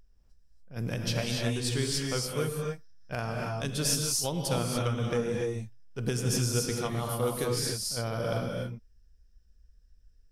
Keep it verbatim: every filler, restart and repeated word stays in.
and, and change industries, hopefully. Uh, and just long term are going to be the businesses that become our focus. Uh,